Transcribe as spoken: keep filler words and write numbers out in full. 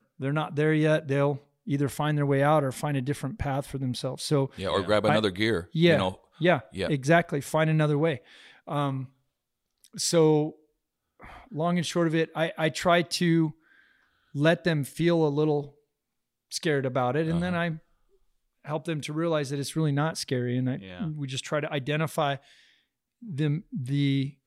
they're not there yet, they'll either find their way out or find a different path for themselves. So yeah, or grab another I, gear. Yeah, you know? yeah, yeah, exactly. Find another way. Um, so long and short of it, I, I try to let them feel a little scared about it. And uh-huh. then I help them to realize that it's really not scary. And I, yeah. we just try to identify the, the